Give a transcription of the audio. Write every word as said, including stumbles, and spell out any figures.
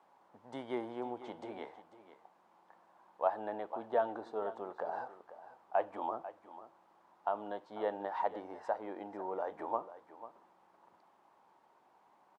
dige yi mu ci dige wax na ne ku jàng suratul kahf ajjuma am na ci yenn xadiis sax yu indiwul ajjuma